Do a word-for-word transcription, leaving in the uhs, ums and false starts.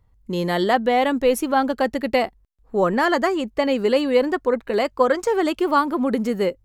நீ நல்லா பேரம் பேசி வாங்க கத்துக்கிட்ட. உன்னால தான் இத்தனை விலை உயர்ந்த பொருட்கள குறைஞ்ச விலைக்கு வாங்க முடிஞ்சது.